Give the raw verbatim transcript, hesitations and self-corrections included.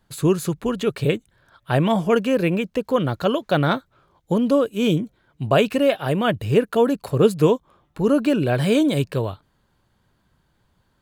ᱥᱩᱨᱥᱩᱯᱩᱨ ᱡᱚᱠᱷᱮᱡ ᱟᱭᱢᱟ ᱦᱚᱲᱜᱮ ᱨᱮᱸᱜᱮᱡ ᱛᱮᱠᱚ ᱱᱟᱠᱟᱞᱚᱜ ᱠᱟᱱᱟ ᱩᱱᱫᱚ ᱤᱧ ᱵᱟᱭᱤᱠ ᱨᱮ ᱟᱭᱢᱟ ᱰᱷᱮᱨ ᱠᱟᱹᱣᱰᱤ ᱠᱷᱚᱨᱚᱪ ᱫᱚ ᱯᱩᱨᱟᱹᱜᱮ ᱞᱟᱹᱲᱦᱟᱹᱭᱤᱧ ᱟᱹᱭᱠᱟᱹᱣᱟ ᱾